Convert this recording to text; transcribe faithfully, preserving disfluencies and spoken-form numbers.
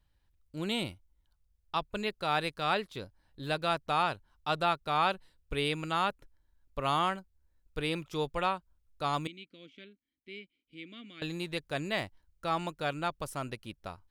उ'नें अपने कार्यकाल च लगातार अदाकार प्रेम नाथ, प्राण, प्रेम चोपड़ा, कामिनी कौशल ते हेमा मालिनी दे कन्नै कम्म करना पसंद कीता।